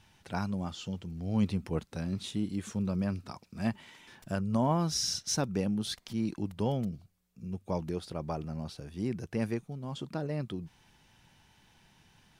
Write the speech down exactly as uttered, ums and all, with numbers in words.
entrar num assunto muito importante e fundamental, né? Nós sabemos que o dom no qual Deus trabalha na nossa vida tem a ver com o nosso talento.